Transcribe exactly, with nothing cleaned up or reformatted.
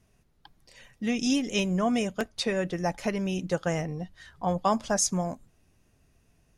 Le il est nommé recteur de l'Académie de Rennes en remplacement.